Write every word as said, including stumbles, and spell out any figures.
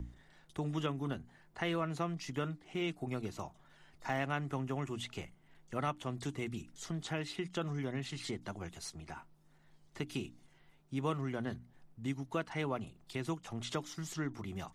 동부정부는 타이완섬 주변 해외 공역에서 다양한 병종을 조직해 연합전투 대비 순찰 실전 훈련을 실시했다고 밝혔습니다. 특히 이번 훈련은 미국과 타이완이 계속 정치적 술수를 부리며